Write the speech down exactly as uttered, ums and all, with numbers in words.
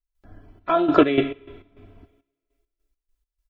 อังกฤษ